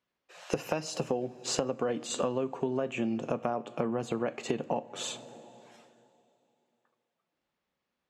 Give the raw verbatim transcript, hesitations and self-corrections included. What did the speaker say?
The festival celebrates a local legend about a resurrected ox.